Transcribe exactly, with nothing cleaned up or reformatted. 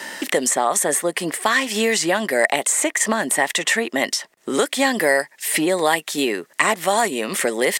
themselves as looking five years younger at six months after treatment. Look younger, feel like you. Add volume for Lift